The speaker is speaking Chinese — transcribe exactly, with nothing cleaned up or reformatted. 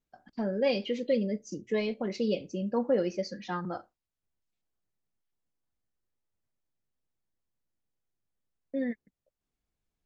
很累，就是对你的脊椎或者是眼睛都会有一些损伤的。嗯。